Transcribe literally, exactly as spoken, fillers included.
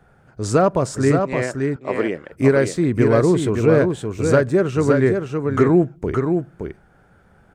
За последнее, за последнее время. И время. Россия, и Беларусь, и Беларусь уже, уже задерживали, задерживали группы. группы